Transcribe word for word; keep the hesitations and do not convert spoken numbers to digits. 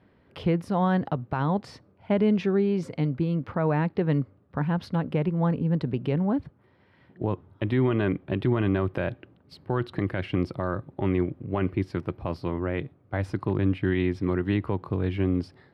kids on about head injuries and being proactive and perhaps not getting one even to begin with? Well, I do want to I do want to note that sports concussions are only one piece of the puzzle, right? Bicycle injuries, motor vehicle collisions,